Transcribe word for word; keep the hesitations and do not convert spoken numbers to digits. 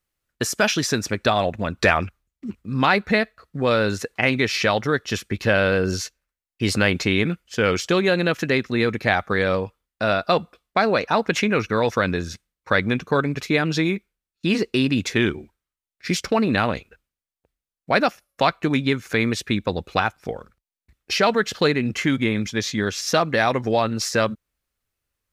especially since McDonald went down. My pick was Angus Sheldrick, just because he's nineteen, so still young enough to date Leo DiCaprio. Uh, oh, by the way, Al Pacino's girlfriend is pregnant, according to T M Z. He's eighty-two. She's twenty-nine. Why the fuck do we give famous people a platform? Sheldrick's played in two games this year, subbed out of one, subbed